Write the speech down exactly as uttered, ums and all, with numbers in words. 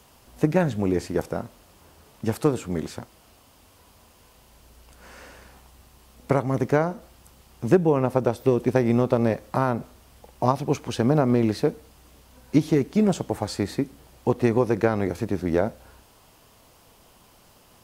Δεν κάνεις μουλή εσύ γι' αυτά. Γι' αυτό δεν σου μίλησα. Πραγματικά δεν μπορώ να φανταστώ τι θα γινόταν αν ο άνθρωπος που σε μένα μίλησε είχε εκείνος αποφασίσει ότι εγώ δεν κάνω για αυτή τη δουλειά